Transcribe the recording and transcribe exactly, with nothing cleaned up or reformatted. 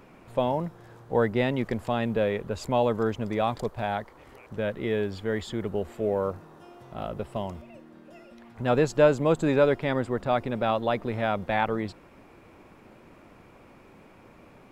phone, or again, you can find a, the smaller version of the Aquapack that is very suitable for uh, the phone. Now this does, most of these other cameras we're talking about likely have batteries